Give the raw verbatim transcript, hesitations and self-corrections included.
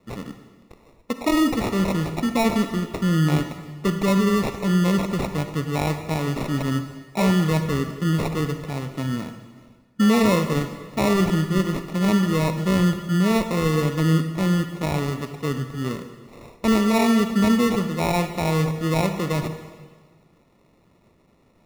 According to Citizen's two thousand eighteen list, the deadliest and most destructive wildfire season on record in the state of California. Moreover, fires in British Columbia burned more area than in any prior recorded year, and along with numbers of wildfires throughout the West